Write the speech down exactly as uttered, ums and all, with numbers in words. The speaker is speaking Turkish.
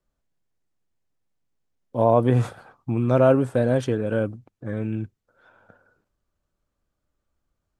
Abi bunlar harbi fena şeyler ha. Yani